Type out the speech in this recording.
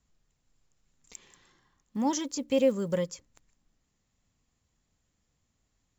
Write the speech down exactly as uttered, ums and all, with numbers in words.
можете перевыбрать